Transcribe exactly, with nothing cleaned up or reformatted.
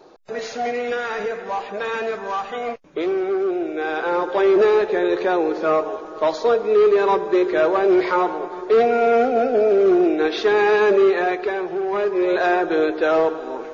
بسم الله الرحمن الرحيم إنا أعطيناك الكوثر فصل لربك وانحر إن شانئك هو الأبتر.